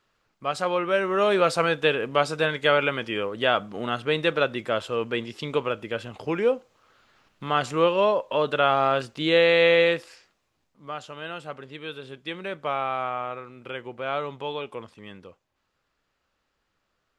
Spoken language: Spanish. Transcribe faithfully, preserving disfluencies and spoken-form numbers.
Vas a volver, bro, y vas a meter, vas a tener que haberle metido ya unas veinte prácticas o veinticinco prácticas en julio, más luego otras diez más o menos a principios de septiembre para recuperar un poco el conocimiento.